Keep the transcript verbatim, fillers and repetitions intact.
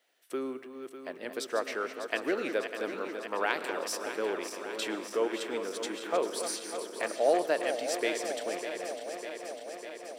food and infrastructure, and really the, the miraculous ability to go between those two coasts and all of that empty space in between.